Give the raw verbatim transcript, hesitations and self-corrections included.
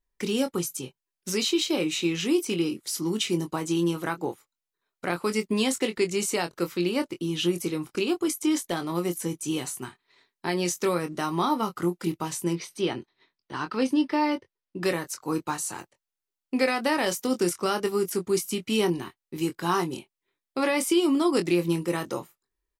крепости, защищающие жителей в случае нападения врагов. Проходит несколько десятков лет, и жителям в крепости становится тесно. Они строят дома вокруг крепостных стен. Так возникает городской посад. Города растут и складываются постепенно, веками. В России много древних городов.